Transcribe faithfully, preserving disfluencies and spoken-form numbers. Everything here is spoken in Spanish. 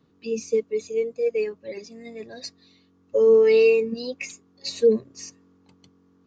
vicepresidente de operaciones de los Phoenix Suns.